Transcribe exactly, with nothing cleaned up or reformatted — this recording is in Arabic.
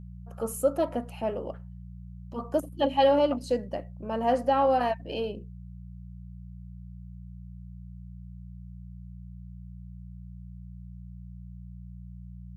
قصتها كانت حلوة. فالقصة الحلوة هي اللي بتشدك، ملهاش دعوة بإيه.